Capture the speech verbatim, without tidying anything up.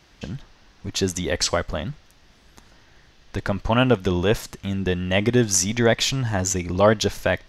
which is the xy plane. The component of the lift in the negative z direction has a large effect